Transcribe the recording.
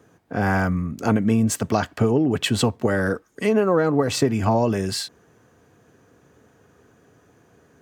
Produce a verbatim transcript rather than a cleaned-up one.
Um, and it means the Blackpool, which was up where, in and around where City Hall is.